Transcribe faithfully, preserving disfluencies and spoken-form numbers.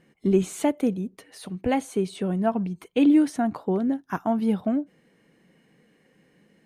Les satellites sont placés sur une orbite héliosynchrone à environ